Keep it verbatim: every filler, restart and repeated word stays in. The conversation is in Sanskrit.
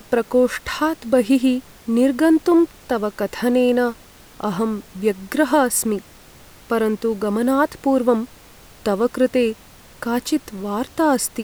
प्रकोष्ठात् बहिः निर्गन्तुं तव कथनेन अहं व्यग्रः अस्मि, परन्तु गमनात् पूर्वं तव कृते काचित् वार्ता अस्ति।